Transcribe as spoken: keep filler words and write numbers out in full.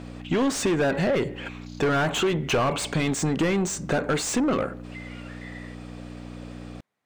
you'll see that, hey, there are actually jobs, pains, and gains that are similar.